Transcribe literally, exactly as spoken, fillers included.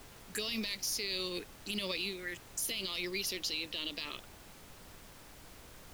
going back to, you know, what you were saying, all your research that you've done about